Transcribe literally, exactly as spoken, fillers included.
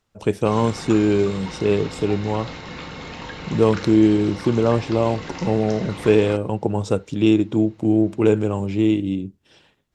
préférence, euh, c'est, c'est le noir. Donc, euh, ce mélange-là, on, on, on fait, on commence à piler les tout pour, pour les mélanger